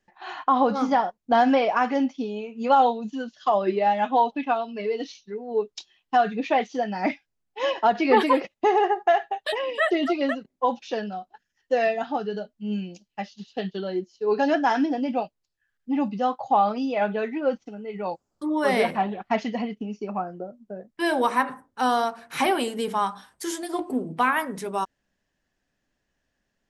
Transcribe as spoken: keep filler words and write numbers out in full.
然后就嗯，像南美阿根廷一望无际的草原，然后非常美味的食物，还有这个帅气的男人啊，这个这个这个这个是 option 呢，对，然后我觉得嗯还是很值得一去。我感觉南美的那种那种比较狂野，然后比较热情的那种，我觉得还对。是还是还是挺喜欢的。对，对，我还呃还有一个地方就是那个古巴，你知道吧？